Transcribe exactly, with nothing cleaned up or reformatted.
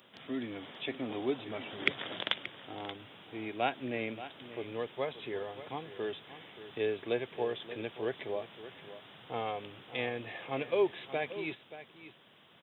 fruiting of chicken in the woods mushroom. Um, the Latin name for the northwest here on conifers is Laetiporus conifericula. Um, and on oaks back east,